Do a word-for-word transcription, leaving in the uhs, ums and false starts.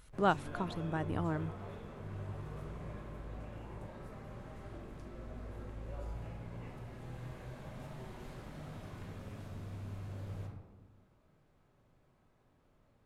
Bluff caught him by the arm.